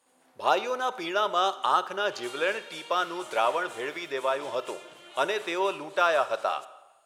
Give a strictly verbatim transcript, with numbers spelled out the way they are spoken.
ભાઈઓના પીણામાં આંખના જીવલેણ ટીપાંનું દ્રાવણ ભેળવી દેવાયું હતું અને તેઓ લૂંટાયા હતા.